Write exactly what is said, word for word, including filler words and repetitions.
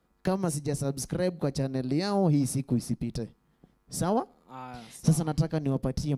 Kama sija subscribe kwa channel yao hii siku isipite. Sawa? Ah, sasa nataka niwapatie